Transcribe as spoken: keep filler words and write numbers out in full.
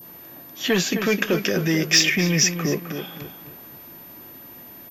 Here's a quick look at the extremist group.